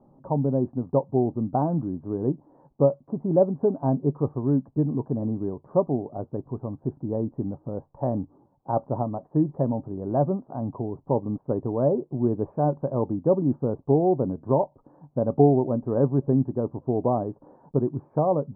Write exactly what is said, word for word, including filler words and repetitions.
combination of dot balls and boundaries, really. But Kitty Levenson and Ikra Farouk didn't look in any real trouble as they put on fifty-eight in the first ten. Abtahan Maksud came on for the eleventh and caused problems straight away, with a shout for L B W first ball, then a drop, then a ball that went through everything to go for four byes. But it was Charlotte